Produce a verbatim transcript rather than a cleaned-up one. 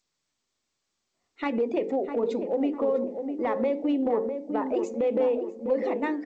Hai biến thể phụ của chủng Omicron là B Q một và X B B với khả năng